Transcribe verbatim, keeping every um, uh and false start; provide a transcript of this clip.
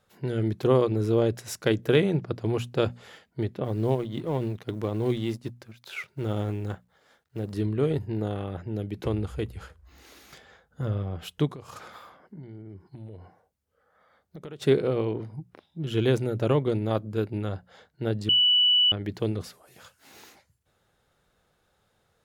Э, Метро называется SkyTrain, потому что мет- оно, е- он, как бы, оно ездит на, на- над землей на, на бетонных этих а, штуках. М, мо- Ну, короче, э, железная дорога над, на, над землей на бетонных сваях.